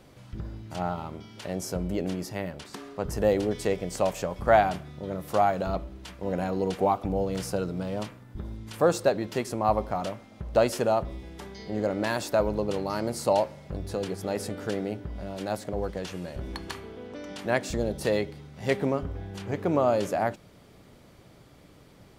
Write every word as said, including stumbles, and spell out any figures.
um, and some Vietnamese hams. But today we're taking soft shell crab, we're going to fry it up, and we're going to add a little guacamole instead of the mayo. First step, you take some avocado, dice it up, and you're going to mash that with a little bit of lime and salt until it gets nice and creamy, and that's going to work as your mayo. Next, you're going to take jicama. Jicama is actually